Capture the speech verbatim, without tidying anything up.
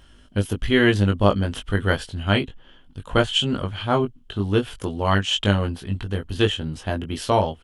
As the piers and abutments progressed in height, the question of how to lift the large stones into their positions had to be solved.